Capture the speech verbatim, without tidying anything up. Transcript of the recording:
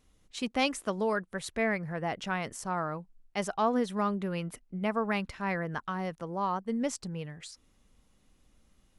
She thanks the Lord for sparing her that giant sorrow, as all his wrongdoings never ranked higher in the eye of the law than misdemeanors.